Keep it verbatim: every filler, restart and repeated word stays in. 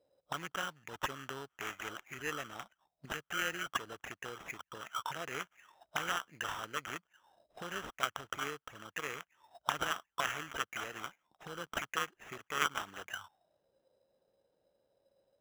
ᱚᱢᱤᱛᱟᱵᱷ ᱵᱚᱪᱪᱚᱱ ᱫᱚ ᱯᱮᱜᱮᱞ ᱤᱨᱟᱹᱞ ᱟᱱᱟᱜ ᱡᱟᱹᱛᱤᱭᱟᱹᱨᱤ ᱪᱚᱞᱚᱛᱪᱤᱛᱟᱹᱨ ᱥᱤᱨᱯᱟᱹ ᱟᱠᱷᱲᱟ ᱨᱮ ᱟᱭᱟᱜ ᱜᱟᱦᱟᱣ ᱞᱟᱹᱜᱤᱫ ᱥᱚᱨᱮᱥ ᱯᱟᱴᱷᱚᱠᱤᱭᱟᱹ ᱛᱷᱚᱱᱚᱛ ᱨᱮ ᱟᱡᱟᱜ ᱯᱟᱹᱦᱤᱞ ᱡᱟᱹᱛᱤᱭᱟᱹᱨᱤ ᱪᱚᱞᱚᱛᱪᱤᱛᱟᱹᱨ ᱥᱤᱨᱯᱟᱹᱭ ᱧᱟᱢ ᱞᱮᱫᱟ।